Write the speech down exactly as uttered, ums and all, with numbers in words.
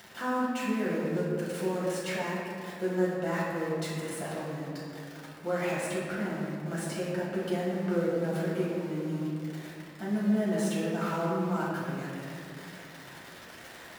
How dreary looked the forest track that led backward to the settlement, where Hester Prynne must take up again the burden of her ignominy and administer the hollow mockery of it.